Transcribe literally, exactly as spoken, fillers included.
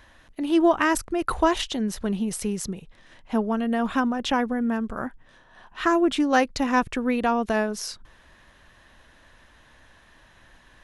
And he will ask me questions when he sees me. He'll want to know how much I remember. How would you like to have to read all those?